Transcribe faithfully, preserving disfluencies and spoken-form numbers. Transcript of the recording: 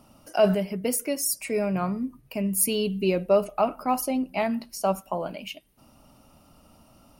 Of the Hibiscus trionum can seed via both outcrossing and self-pollination.